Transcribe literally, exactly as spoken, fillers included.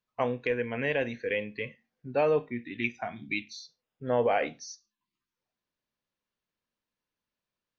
aunque de manera diferente, dado que utilizan bits, no bytes.